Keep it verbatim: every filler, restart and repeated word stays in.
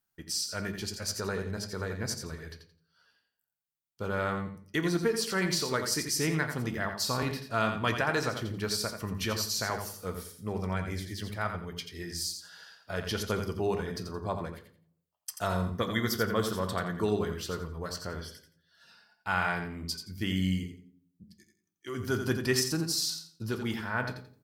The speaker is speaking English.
It's and it just escalated and escalated and escalated. But um, it was a bit strange, sort of like see, seeing that from the outside. Um, my dad is actually from just from just south of Northern Ireland. He's, he's from Cavan, which is uh, just over the border into the Republic. Um, but we would spend most of our time in Galway, which is over on the west coast. And the the, the distance that we had